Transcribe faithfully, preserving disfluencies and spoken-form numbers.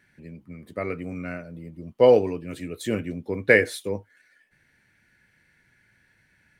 si parla di un, di, di un popolo, di una situazione, di un contesto,